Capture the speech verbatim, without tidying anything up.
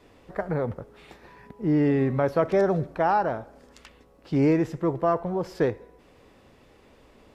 Caramba. E, mas só que era um cara que ele se preocupava com você.